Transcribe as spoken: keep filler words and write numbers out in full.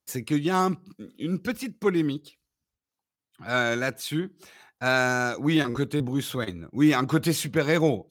C'est qu'il y a un une petite polémique, heu, là-dessus. Heu, oui, un côté Bruce Wayne, oui, un côté super héros.